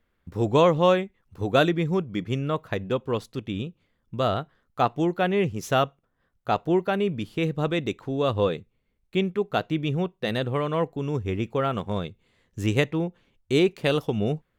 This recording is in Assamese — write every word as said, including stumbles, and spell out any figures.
ভোগৰ হয় ভোগালী বিহুত বিভিন্ন খাদ্য প্ৰস্তুতি বা কাপোৰ-কানিৰ হিচাপ কাপোৰ-কানি বিশেষভাৱে দেখুওৱা হয় কিন্তু কাতি বিহুত তেনেধৰণৰ কোনো হেৰি কৰা নহয় যিহেতু এই খেলসমূহ